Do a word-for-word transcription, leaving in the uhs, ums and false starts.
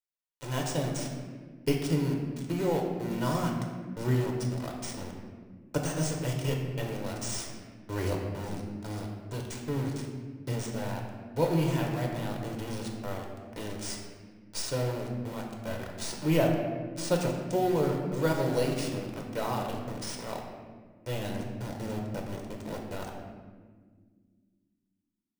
in that sense, it can feel not real to us, but that doesn't make it any less real. And, uh, the truth is that what we have right now in Jesus Christ is so much better. We have such a fuller revelation of God and himself than uh, in the covenant people of God.